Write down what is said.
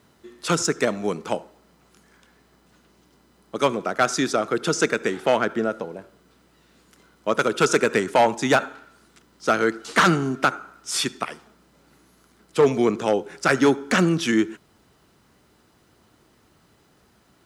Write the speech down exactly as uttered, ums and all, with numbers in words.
出色嘅門徒。我今日同大家思想佢出色嘅地方喺邊一度呢？我覺得佢出色嘅地方之一就係佢跟得徹底。做門徒就係要跟住